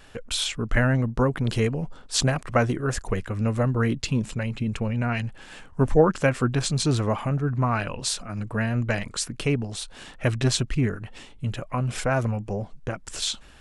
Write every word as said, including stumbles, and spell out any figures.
ships repairing a broken cable snapped by the earthquake of November eighteenth, nineteen twenty-nine, report that for distances of a hundred miles on the Grand Banks, the cables have disappeared into unfathomable depths.